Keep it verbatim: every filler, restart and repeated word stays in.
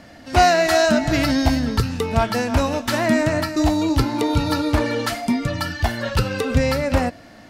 පයපිල් කඩනෝ පැතු